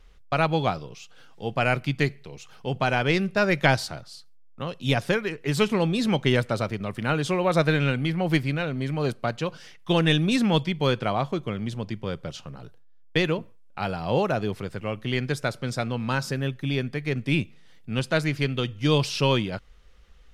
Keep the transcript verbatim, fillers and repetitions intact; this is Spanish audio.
para abogados o para arquitectos o para venta de casas, ¿no? Y hacer eso es lo mismo que ya estás haciendo. Al final eso lo vas a hacer en la misma oficina, en el mismo despacho, con el mismo tipo de trabajo y con el mismo tipo de personal. Pero a la hora de ofrecerlo al cliente estás pensando más en el cliente que en ti. No estás diciendo yo soy